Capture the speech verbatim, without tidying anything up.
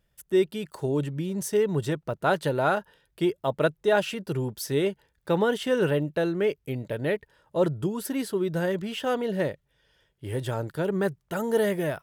हफ्ते की खोजबीन से मुझे पता चला कि अप्रत्याशित रूप से कमर्शियल रेंटल में इंटरनेट और दूसरी सुविधाएँ भी शामिल हैं। यह जान कर मैं दंग रह गया!